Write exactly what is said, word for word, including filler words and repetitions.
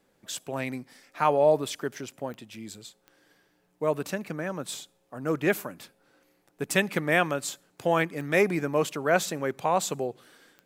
explaining how all the Scriptures point to Jesus. Well, the Ten Commandments are no different. The Ten Commandments point in maybe the most arresting way possible